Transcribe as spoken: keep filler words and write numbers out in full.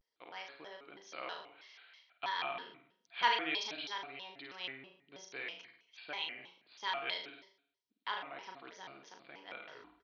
So, um, having the attention on me and doing this big thing sounded out of my comfort zone, something that